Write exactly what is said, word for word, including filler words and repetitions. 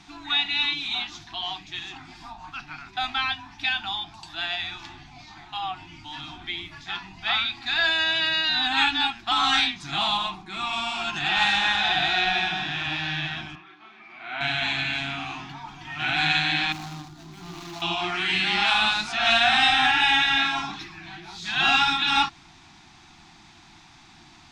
when he is courted, a man cannot fail on boiled beaten bacon and a pint of good ale. Ale, ale, glorious ale.